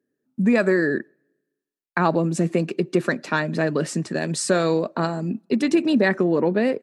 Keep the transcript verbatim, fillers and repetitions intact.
the other albums, I think at different times I listened to them. So um, it did take me back a little bit